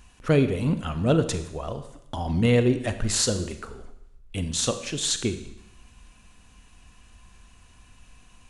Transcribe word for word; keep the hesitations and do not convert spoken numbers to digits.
Trading and relative wealth are merely episodical in such a scheme.